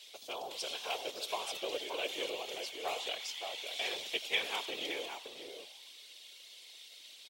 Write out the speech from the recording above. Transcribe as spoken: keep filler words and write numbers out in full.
films and have the responsibility that I do on these projects, and it can't happen to you.